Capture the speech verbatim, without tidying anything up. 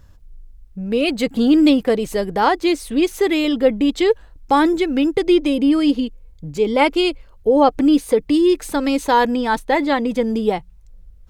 में जकीन नेईं करी सकदा जे स्विस रेलगड्डी च पंज मिंट दी देरी होई ही जेल्लै के ओह् अपनी सटीक समें सारनी आस्तै जानी जंदी ऐ।